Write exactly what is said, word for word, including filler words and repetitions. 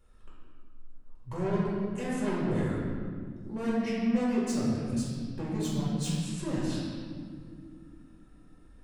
Gold everywhere. Large nuggets of it, as big as one's fist.